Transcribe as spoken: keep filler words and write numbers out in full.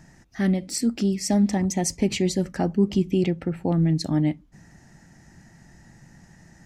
Hanetsuki sometimes has pictures of kabuki theater performers on it.